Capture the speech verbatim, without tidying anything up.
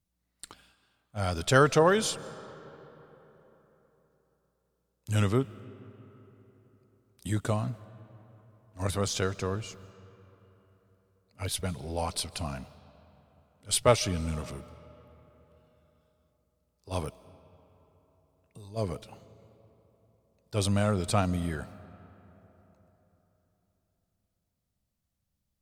Uh, the territories, Nunavut, Yukon, Northwest Territories. I spent lots of time, especially in Nunavut. Love it. Love it. Doesn't matter the time of year.